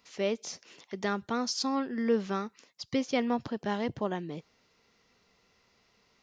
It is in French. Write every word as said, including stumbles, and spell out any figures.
faite d'un pain sans levain spécialement préparé pour la messe.